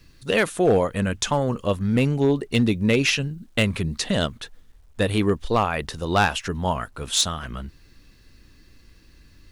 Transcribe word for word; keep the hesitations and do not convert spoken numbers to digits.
Therefore, in a tone of mingled indignation and contempt, that he replied to the last remark of Simon.